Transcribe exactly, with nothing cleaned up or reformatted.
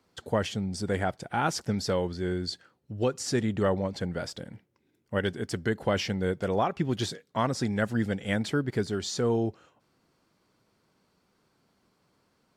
questions that they have to ask themselves is, what city do I want to invest in? Right? It, it's a big question that, that a lot of people just honestly never even answer because they're so